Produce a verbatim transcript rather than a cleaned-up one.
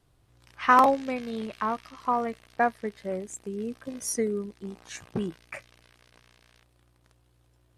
How many alcoholic beverages do you consume each week?